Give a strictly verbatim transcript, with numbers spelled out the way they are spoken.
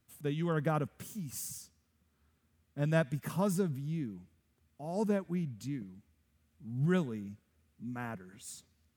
that you are a God of peace, and that because of you, all that we do really matters.